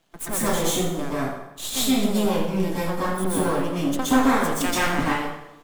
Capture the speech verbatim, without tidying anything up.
测试你的事业运跟工作运，抽到几张牌，